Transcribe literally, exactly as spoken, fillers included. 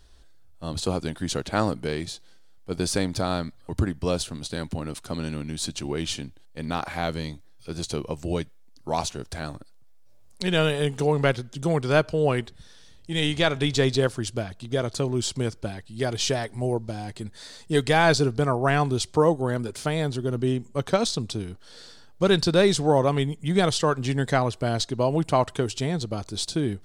Um, still have to increase our talent base. But at the same time, we're pretty blessed from a standpoint of coming into a new situation and not having uh, just a, a void roster of talent. You know, and going back to going to that point, you know, you got a D J Jeffries back. You got a Tolu Smith back. You got a Shaq Moore back. And, you know, guys that have been around this program that fans are going to be accustomed to. But in today's world, I mean, you got to start in junior college basketball. And we've talked to Coach Jans about this too.